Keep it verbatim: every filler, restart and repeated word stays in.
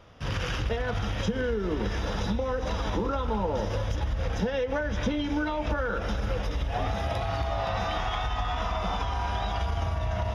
F two, Mark Rummel. Hey, where's Team Roper?